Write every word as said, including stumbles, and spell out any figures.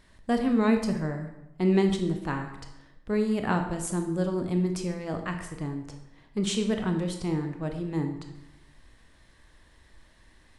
Let him write to her and mention the fact, bringing it up as some little immaterial accident, and she would understand what he meant.